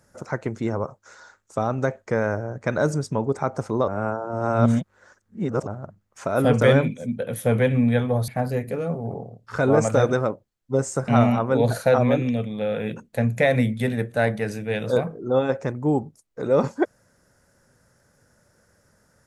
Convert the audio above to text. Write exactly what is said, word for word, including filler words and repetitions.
تتحكم فيها بقى. فعندك آه، كان ازمس موجود حتى في اللقطه آه، في مم. إيه ده؟ فقال له تمام. فبين فبين قال له حاجة زي كده و... خلاه وعملها له. يستخدمها، بس ح- مم. عمل وخد عمل منه ال... كان كائن الجلد بتاع الجاذبية ده، صح؟ اللي هو كان جوب اللي هو